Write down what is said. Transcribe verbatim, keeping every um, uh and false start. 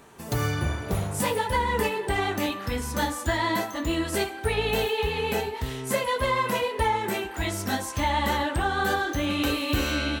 Sing a very Merry Christmas, let the music ring. Sing a very Merry Christmas carol.